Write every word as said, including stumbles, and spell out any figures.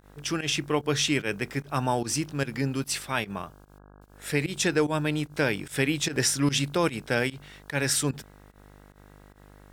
ciune și propășire decât am auzit mergându-ți faima. Ferice de oamenii tăi, ferice de slujitorii tăi care sunt